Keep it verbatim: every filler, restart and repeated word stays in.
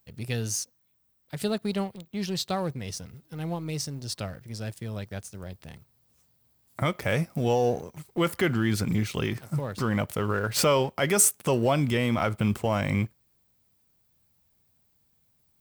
because I feel like we don't usually start with Mason, and I want Mason to start because I feel like that's the right thing. Okay, well, with good reason, usually, of course, bring up the rear. So I guess the one game I've been playing